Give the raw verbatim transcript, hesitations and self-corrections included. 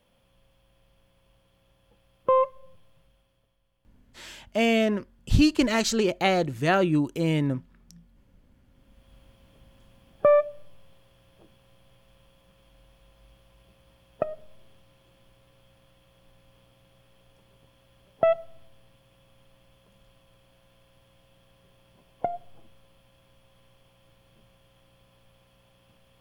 And he can actually add value in